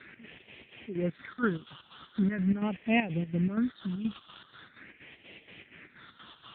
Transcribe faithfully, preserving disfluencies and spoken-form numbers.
was true. He had not had the mercy